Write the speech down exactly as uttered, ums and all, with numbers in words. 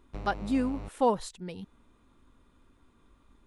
But you forced me.